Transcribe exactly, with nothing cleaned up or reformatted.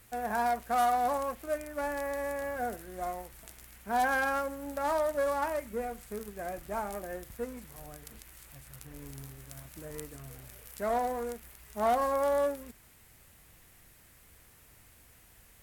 have costly burial, and all will I give to the jolly sea boy at the things I've laid on his shoulders. Oh,